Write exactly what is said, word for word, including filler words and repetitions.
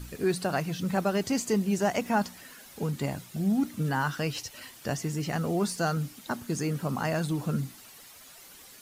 der österreichischen Kabarettistin Lisa Eckert und der guten Nachricht, dass sie sich an Ostern, abgesehen vom Eiersuchen,